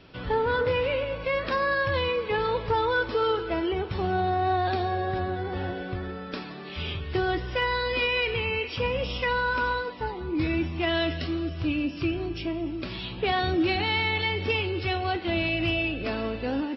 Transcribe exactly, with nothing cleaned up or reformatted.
星辰，让月亮见证我对你有多